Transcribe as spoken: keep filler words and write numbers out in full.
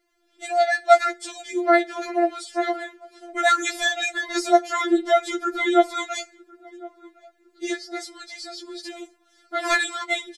You know, like I told you, I know I'm almost traveling. But every family members are trying to get you to do your family. Yes, that's what Jesus was doing. And I didn't mean